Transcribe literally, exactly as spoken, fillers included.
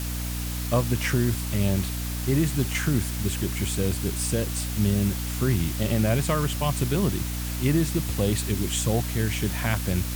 of the truth, and it is the truth, the scripture says, that sets men free, and that is our responsibility. It is the place at which soul care should happen